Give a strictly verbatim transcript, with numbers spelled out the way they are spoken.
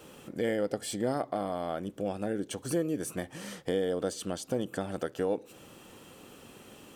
えー、私があ日本を離れる直前にですね、えー、お出ししました日刊ハナタ今日